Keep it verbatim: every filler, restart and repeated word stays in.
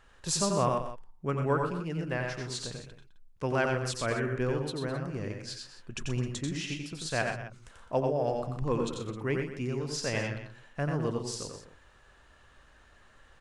To sum up, when working in the natural state, the labyrinth spider builds around the eggs, between two sheets of satin, a wall composed of a great deal of sand and a little silk.